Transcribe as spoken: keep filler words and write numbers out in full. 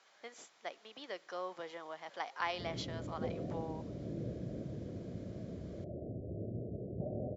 then like maybe the girl version will have like eyelashes or like bow